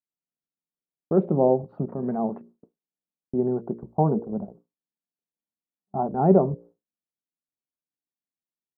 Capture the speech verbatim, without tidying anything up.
First of all, some terminology, beginning with the components of an item. Uh, an item